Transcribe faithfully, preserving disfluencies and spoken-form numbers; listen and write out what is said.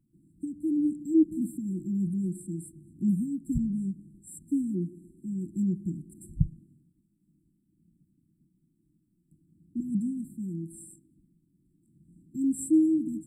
How can we amplify our voices, and how can we scale our impact? My dear friends, I'm sure that